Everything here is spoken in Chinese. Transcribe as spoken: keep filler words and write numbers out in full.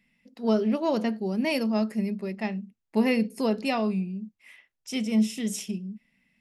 我如果我在国内的话，肯定不会干不会做钓鱼这件事情。